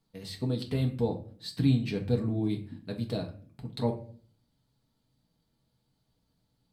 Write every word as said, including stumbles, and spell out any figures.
E siccome il tempo stringe per lui, la vita purtroppo